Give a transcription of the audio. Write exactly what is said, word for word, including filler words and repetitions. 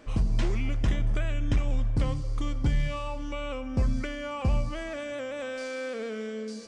ਭੁੱਲ ਕੇ ਤੈਨੂੰ ਤੱਕਦਿਆਂ ਮੈਂ ਮੁੰਡਿਆ ਵੇ